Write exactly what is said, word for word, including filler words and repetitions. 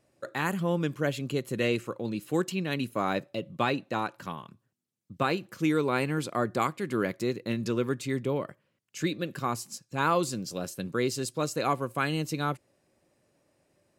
at-home impression kit today for only fourteen ninety-five at Byte dot com. Byte clear liners are doctor-directed and delivered to your door. Treatment costs thousands less than braces, plus they offer financing options.